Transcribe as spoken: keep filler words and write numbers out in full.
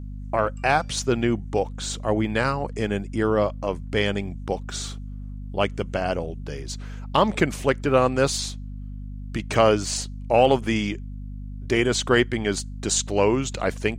Are apps the new books? Are we now in an era of banning books like the bad old days? I'm conflicted on this because all of the data scraping is disclosed, I think,